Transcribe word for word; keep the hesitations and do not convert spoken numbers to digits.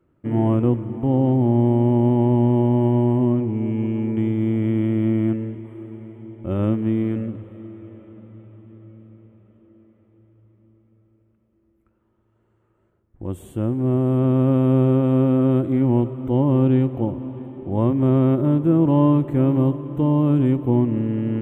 ولا الضالين آمين. والسماء والطارق وما أدراك ما الطارق